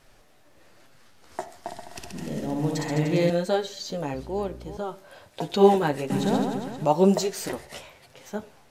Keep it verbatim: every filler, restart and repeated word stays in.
네, 너무 잘게 쉬지 말고 이렇게 해서 도톰하게, 그죠? 먹음직스럽게 이렇게 해서